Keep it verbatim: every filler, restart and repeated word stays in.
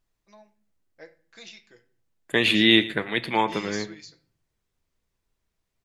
Não, é canjica. Canjica. Canjica, muito bom também. Isso, isso.